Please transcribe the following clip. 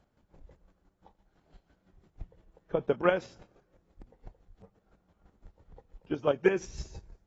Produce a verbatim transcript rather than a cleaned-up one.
Cut the breast, just like this.